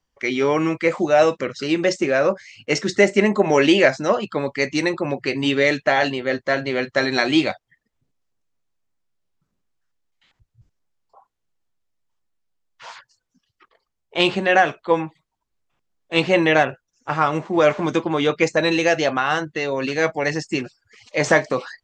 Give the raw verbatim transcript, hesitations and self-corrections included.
que yo nunca he jugado, pero sí he investigado, es que ustedes tienen como ligas, ¿no? Y como que tienen como que nivel tal, nivel tal, nivel tal en la liga. En general, como, en general, ajá, un jugador como tú, como yo, que están en liga diamante o liga por ese estilo. Exacto.